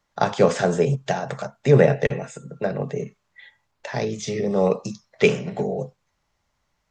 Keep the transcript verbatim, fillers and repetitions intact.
あ、今日さんぜんいったとかっていうのをやってます。なので、体重のいってんご